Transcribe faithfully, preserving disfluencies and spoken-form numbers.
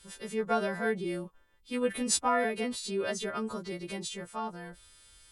If your brother heard you, he would conspire against you as your uncle did against your father.